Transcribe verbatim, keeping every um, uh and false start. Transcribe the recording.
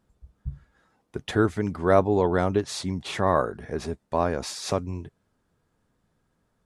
The turf and gravel around it seemed charred, as if by a sudden